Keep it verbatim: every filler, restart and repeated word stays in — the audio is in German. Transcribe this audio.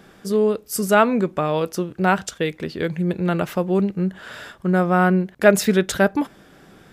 so zusammengebaut, so nachträglich irgendwie miteinander verbunden. Und da waren ganz viele Treppen.